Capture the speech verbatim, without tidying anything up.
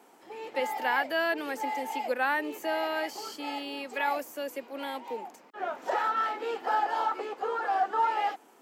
Pe stradă nu mă simt în siguranță și vreau să se pună punct.